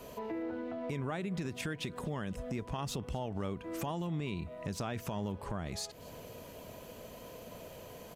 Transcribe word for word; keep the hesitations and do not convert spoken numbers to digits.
In writing to the church at Corinth, the Apostle Paul wrote, "Follow me as I follow Christ."